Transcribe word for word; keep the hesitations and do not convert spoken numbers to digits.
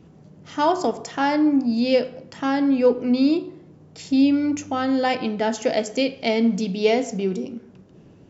House of Tan Tan Yeok Nee Kim Chuan Light Industrial Estate and D B S Building